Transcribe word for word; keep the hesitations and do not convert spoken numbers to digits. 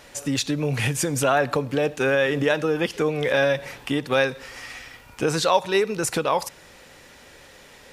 Die Stimmung jetzt im Saal komplett äh, in die andere Richtung äh, geht, weil das ist auch Leben, das gehört auch